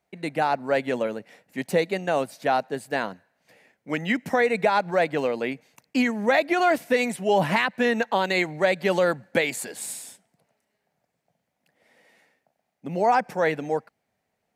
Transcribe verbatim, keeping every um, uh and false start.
to God regularly. If you're taking notes, jot this down. When you pray to God regularly, irregular things will happen on a regular basis. The more I pray, the more